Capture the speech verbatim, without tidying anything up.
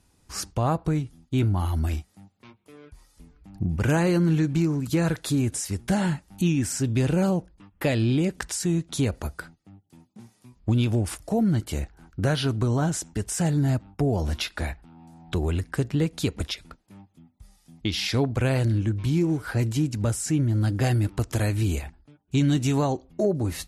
с папой и мамой. Брайан любил яркие цвета и собирал коллекцию кепок. У него в комнате даже была специальная полочка только для кепочек. Еще Брайан любил ходить босыми ногами по траве и надевал обувь